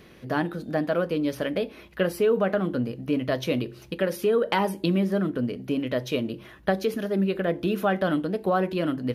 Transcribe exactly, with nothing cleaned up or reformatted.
దానికి దాని తర్వాత ఏం చేస్తారంటే ఇక్కడ సేవ్ బటన్ ఉంటుంది, దీన్ని టచ్ చేయండి. ఇక్కడ సేవ్ యాజ్ ఇమేజ్ అని ఉంటుంది, దీన్ని టచ్ చేయండి. టచ్ చేసిన తర్వాత మీకు ఇక్కడ డిఫాల్ట్ అని ఉంటుంది, క్వాలిటీ అని ఉంటుంది.